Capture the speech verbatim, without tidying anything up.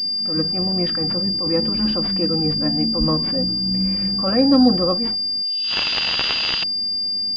stuletniemu mieszkańcowi powiatu rzeszowskiego niezbędnej pomocy. Kolejno mundurowiec